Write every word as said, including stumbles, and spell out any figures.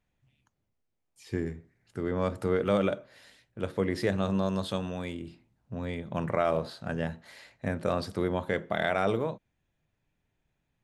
Sí, tuvimos, tuve- lo- la- los policías no, no, no son muy, muy honrados allá. Entonces tuvimos que pagar algo.